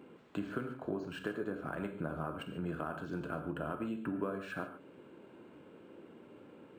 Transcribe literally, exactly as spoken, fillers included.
Die fünf großen Städte der Vereinigten Arabischen Emirate sind Abu Dhabi, Dubai, Sharm